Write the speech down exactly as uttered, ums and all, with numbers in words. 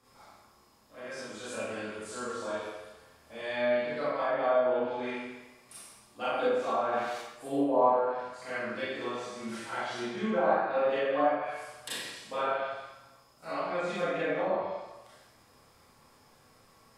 I guess it was just at the end of its service life. And picked up my guy locally, left outside, full of water. It's kind of ridiculous to actually do that, let it get wet. But I don't know, I'm going to see if I can get it going.